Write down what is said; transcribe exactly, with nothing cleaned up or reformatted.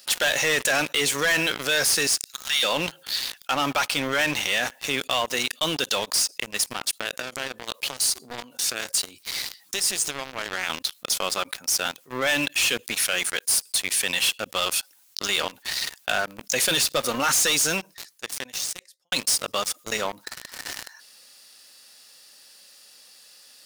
Bet here, Dan, is Rennes versus Lyon, and I'm backing Rennes here, who are the underdogs in this match bet. They're available at plus one thirty. This is the wrong way round, as far as I'm concerned. Rennes should be favourites to finish above Lyon. Um, they finished above them last season. They finished six points above Lyon